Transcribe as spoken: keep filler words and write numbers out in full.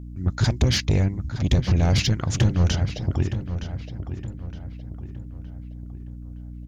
Ein markanter Stern wie der Polarstern auf der Nordhalbkugel.